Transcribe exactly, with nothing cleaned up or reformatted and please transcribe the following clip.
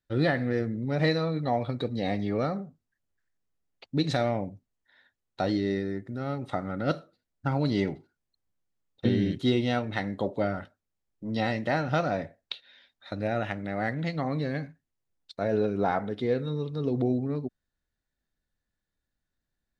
Thử ăn thì mới thấy nó ngon hơn cơm nhà nhiều lắm. Biết sao không? Tại vì nó phần là nó ít, nó không có nhiều, thì Ừ. chia nhau hàng cục à, nhai một cái là hết rồi. Thành ra là hàng nào ăn thấy ngon vậy á. Tại là làm này kia nó nó lu bu nó cũng